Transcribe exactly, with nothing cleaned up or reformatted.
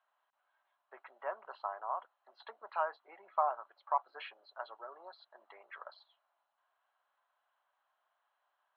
They condemned the synod and stigmatized eighty-five of its propositions as erroneous and dangerous.